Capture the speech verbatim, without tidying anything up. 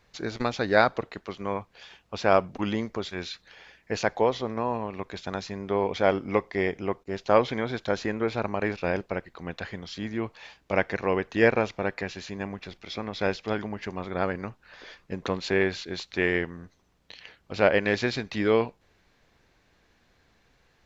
es más allá porque pues no, o sea, bullying pues es, es acoso, ¿no? Lo que están haciendo, o sea, lo que, lo que Estados Unidos está haciendo es armar a Israel para que cometa genocidio, para que robe tierras, para que asesine a muchas personas, o sea, es algo mucho más grave, ¿no? Entonces, este, o sea, en ese sentido,